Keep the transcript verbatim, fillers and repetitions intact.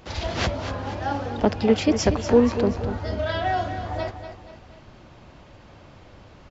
подключиться к пульту